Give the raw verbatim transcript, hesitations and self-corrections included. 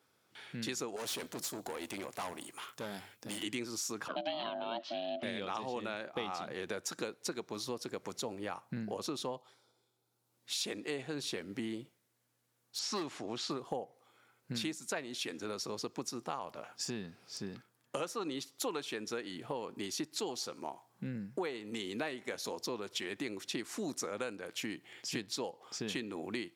嗯、其实我选不出国一定有道理嘛，对，你一定是思考，必有逻辑，对，然后呢啊，也的这个这个不是说这个不重要，嗯、我是说选 A 和选 B 是福是祸，嗯、其实在你选择的时候是不知道的，是是，而是你做了选择以后，你去做什么？嗯，为你那一个所做的决定去负责任的去去做，去努力。